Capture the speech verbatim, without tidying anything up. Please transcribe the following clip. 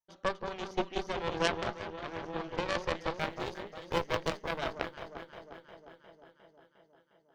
Els pocs municipis de l'Alberta a la frontera sense canvis des d'aquesta data.